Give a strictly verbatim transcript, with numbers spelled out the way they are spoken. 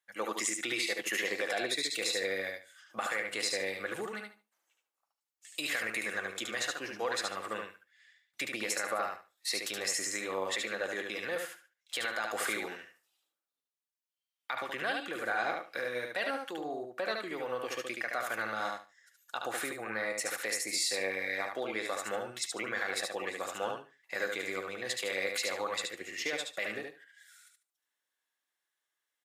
λόγω της διπλής επιπτώσεως εγκατάλειψης και σε Μπαχρέιν και σε Μελβούρνη. Είχαν τη δυναμική μέσα τους, μπόρεσαν να βρουν τι πήγε στραβά σε, εκείνες τις δύο, σε εκείνα τα δύο ντι εν εφ και να τα αποφύγουν. Από την άλλη πλευρά, ε, πέρα, του, πέρα του γεγονότος ότι κατάφεραν να αποφύγουν έτσι, αυτές τις ε, απώλειες βαθμών, τις πολύ μεγάλες απώλειες βαθμών, εδώ και δύο μήνες και έξι αγώνες επί της ουσίας, πέντε,